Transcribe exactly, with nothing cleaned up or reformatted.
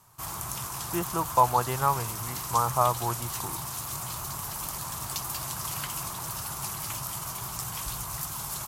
Please look for Modena when you reach Maha Bodhi School.